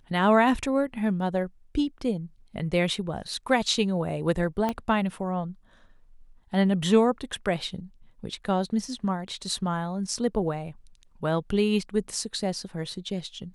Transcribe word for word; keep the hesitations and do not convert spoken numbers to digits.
An hour afterward her mother peeped in, and there she was, scratching away with her black pinafore on, and an absorbed expression which caused Missus March to smile and slip away, well pleased with the success of her suggestion.